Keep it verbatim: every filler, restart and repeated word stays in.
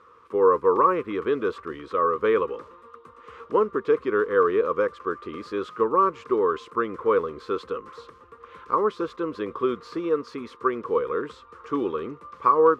for a variety of industries are available. One particular area of expertise is garage door spring coiling systems. Our systems include C N C spring coilers, tooling, powered